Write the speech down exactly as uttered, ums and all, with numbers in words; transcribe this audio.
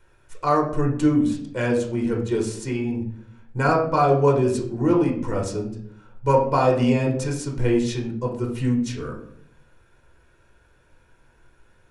are produced, as we have just seen, not by what is really present, but by the anticipation of the future.